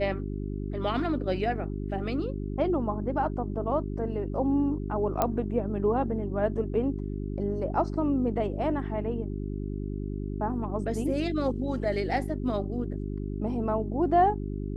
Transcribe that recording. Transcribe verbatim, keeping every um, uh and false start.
المعاملة متغيرة، فاهماني؟ حلو، ما هو دي بقى التفضيلات اللي الام او الاب بيعملوها بين الولد والبنت اللي اصلا مضايقانا حاليا. فاهمه بس قصدي؟ هي موجودة، للأسف موجودة. ما هي موجوده